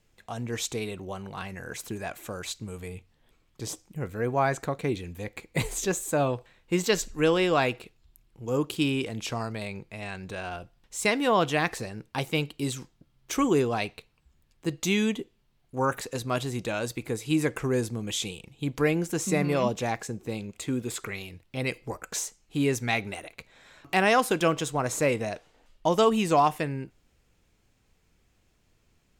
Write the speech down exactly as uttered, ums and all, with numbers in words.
understated one-liners through that first movie. Just, you're a very wise Caucasian, Vic. It's just so, he's just really like low-key and charming. And uh, Samuel L. Jackson, I think, is truly like, the dude works as much as he does because he's a charisma machine. He brings the Samuel mm-hmm. L. Jackson thing to the screen, and it works. He is magnetic. And I also don't just want to say that, although he's often